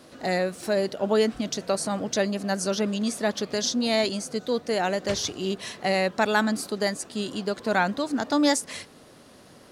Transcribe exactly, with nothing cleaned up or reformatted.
W, obojętnie czy to są uczelnie w nadzorze ministra, czy też nie, instytuty, ale też i parlament studencki i doktorantów. Natomiast